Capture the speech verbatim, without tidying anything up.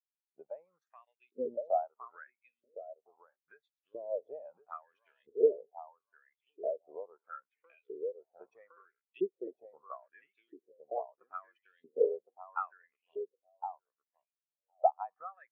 The vanes follow the inside of the ring. This draws in power steering fluid. As the rotor turns further, the chamber decreases the volume to force the power steering fluid out of the pump. The hydraulic